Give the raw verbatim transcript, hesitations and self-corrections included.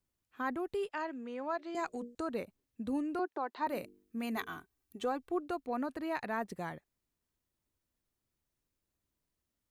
ᱦᱟᱰᱳᱴᱤ ᱟᱨ ᱢᱮᱣᱟᱨ ᱨᱮᱭᱟᱜ ᱩᱛᱛᱚᱨ ᱨᱮ ᱫᱷᱩᱱᱫᱚᱨ ᱴᱚᱴᱷᱟ ᱨᱮ ᱢᱮᱱᱟᱜᱼᱟ ᱾ ᱡᱚᱭᱯᱩᱨ ᱫᱚ ᱯᱚᱱᱚᱛ ᱨᱮᱭᱟᱜ ᱨᱟᱡᱽᱜᱟᱲ ᱾